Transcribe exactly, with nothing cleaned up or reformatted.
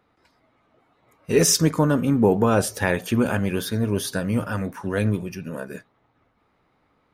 حس میکنم این بابا از ترکیب امیرحسین رستمی و عمو پورنگ به وجود اومده.